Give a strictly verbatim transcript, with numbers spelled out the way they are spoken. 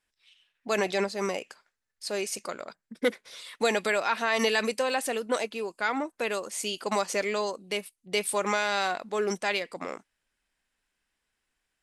Bueno, yo no soy médica, soy psicóloga. Bueno, pero ajá, en el ámbito de la salud nos equivocamos, pero sí como hacerlo de, de forma voluntaria, como